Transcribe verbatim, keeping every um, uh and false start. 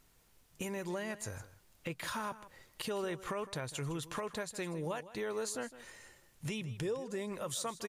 In Atlanta, a cop killed a protester who was protesting what, dear listener? The building of something